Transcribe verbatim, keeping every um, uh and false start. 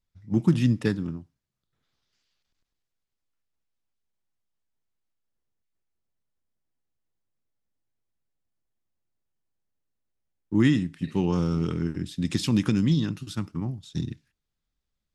Beaucoup de Vinted maintenant. Oui, et puis pour, euh, c'est des questions d'économie, hein, tout simplement. C'est